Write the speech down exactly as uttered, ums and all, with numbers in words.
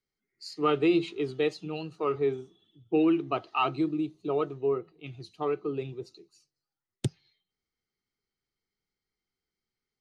Swadesh is best known for his bold but arguably flawed work in historical linguistics.